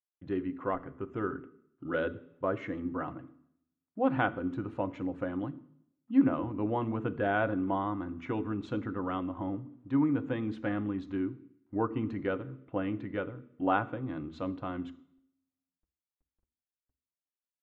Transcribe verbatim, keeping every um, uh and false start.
Davy Crockett the third, read by Shane Browning. What happened to the functional family? You know, the one with a dad and mom and children centered around the home, doing the things families do, working together, playing together, laughing, and sometimes